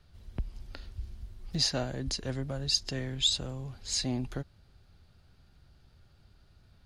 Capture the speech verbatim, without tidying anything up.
Besides, everybody stares so, seeing per-